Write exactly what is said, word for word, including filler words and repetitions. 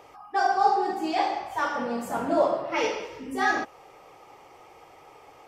Động câu thứ chia sao phần niệm sắm lụa hay răng